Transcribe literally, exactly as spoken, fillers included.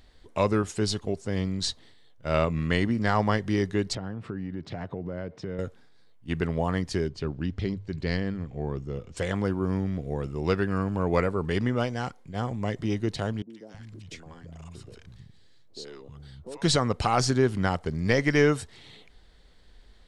other physical things, uh, maybe now might be a good time for you to tackle that. Uh, you've been wanting to, to repaint the den or the family room or the living room or whatever. Maybe might not now might be a good time to do that and get your mind off of it. So focus on the positive, not the negative.